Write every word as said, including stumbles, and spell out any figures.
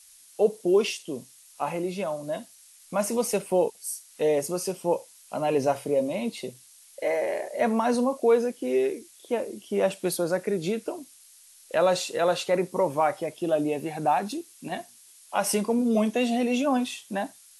oposto à religião, né? Mas se você for, é, se você for analisar friamente, é, é mais uma coisa que, que, que as pessoas acreditam, elas, elas querem provar que aquilo ali é verdade, né? Assim como muitas religiões, né?